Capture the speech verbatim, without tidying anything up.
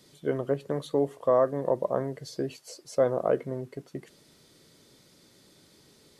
Ich möchte den Rechnungshof fragen, ob er angesichts seiner eigenen Kritik